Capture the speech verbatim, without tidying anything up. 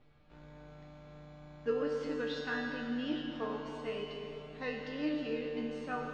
Those who were standing near Paul said, "How dare you insult